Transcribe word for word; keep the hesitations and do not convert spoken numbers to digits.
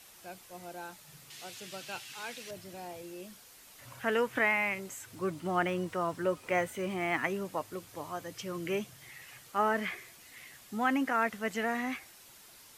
का कोहरा और सुबह का आठ बज रहा है ये। Hello friends, good morning. तो आप लोग कैसे हैं? आई होप आप लोग बहुत अच्छे होंगे। और मॉर्निंग का आठ बज रहा है